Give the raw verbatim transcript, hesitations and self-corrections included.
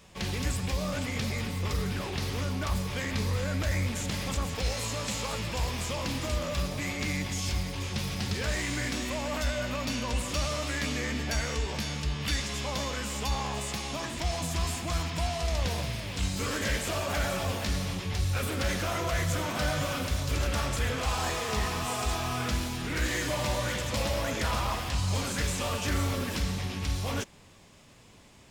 In this burning inferno where nothing remains, as our forces advance on the beach, aiming for heaven, no serving in hell. Victory is ours, our forces will fall. To the gates of hell, as we make our way to heaven, to the mountain lights. Viva Victoria, on the sixth of June.